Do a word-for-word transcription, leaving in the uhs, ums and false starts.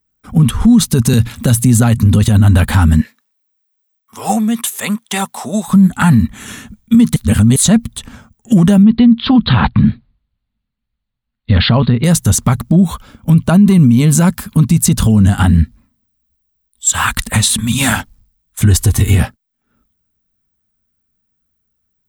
und hustete, dass die Seiten durcheinander kamen. »Womit fängt der Kuchen an? Mit dem Rezept oder mit den Zutaten?« Er schaute erst das Backbuch und dann den Mehlsack und die Zitrone an. »Sagt es mir«, flüsterte er.